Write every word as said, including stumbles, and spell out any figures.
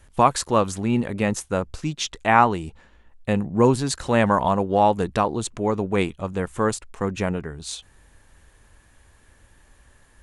Foxgloves lean against the pleached alley, and roses clamor on a wall that doubtless bore the weight of their first progenitors.